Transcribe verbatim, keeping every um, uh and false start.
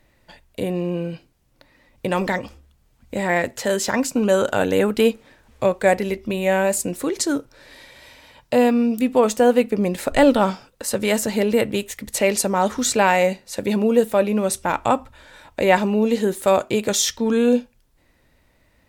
en, en omgang. Jeg har taget chancen med at lave det, og gøre det lidt mere sådan fuldtid. Øhm, vi bor jo stadigvæk ved mine forældre, så vi er så heldige, at vi ikke skal betale så meget husleje, så vi har mulighed for lige nu at spare op, og jeg har mulighed for ikke at skulle